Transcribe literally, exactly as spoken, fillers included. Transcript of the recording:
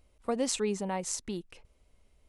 For this reason I speak.